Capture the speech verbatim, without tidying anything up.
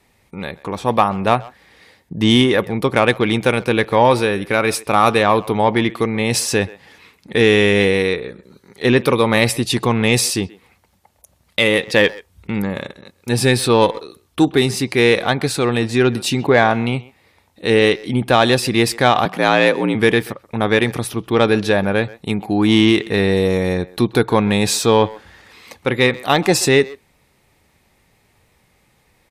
eh, con la sua banda di appunto creare quell'internet delle cose, di creare strade, automobili connesse, e elettrodomestici connessi. E cioè, mh, nel senso, tu pensi che anche solo nel giro di cinque anni eh, in Italia si riesca a creare un vera- una vera infrastruttura del genere in cui eh, tutto è connesso? Perché anche se